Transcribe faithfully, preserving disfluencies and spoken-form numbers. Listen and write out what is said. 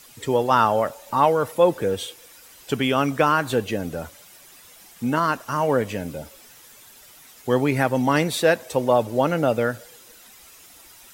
to allow our focus to be on God's agenda, not our agenda, where we have a mindset to love one another